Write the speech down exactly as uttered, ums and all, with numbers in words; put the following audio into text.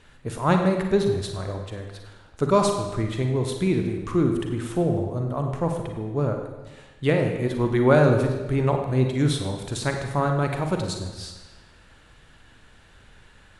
If I make business my object, the gospel preaching will speedily prove to be formal and unprofitable work. Yea, it will be well if it be not made use of to sanctify my covetousness.